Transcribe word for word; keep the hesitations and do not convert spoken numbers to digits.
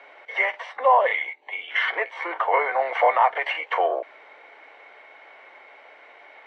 Jetzt neu, die Schnitzelkrönung von Appetito.